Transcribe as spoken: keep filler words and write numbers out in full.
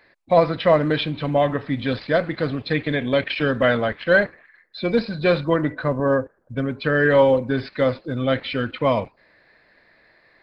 positron emission tomography just yet because we're taking it lecture by lecture. So this is just going to cover the material discussed in lecture twelve.